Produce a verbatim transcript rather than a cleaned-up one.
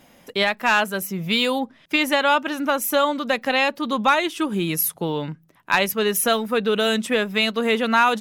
e a Casa Civil fizeram a apresentação do decreto do baixo risco. A exposição foi durante o evento regional de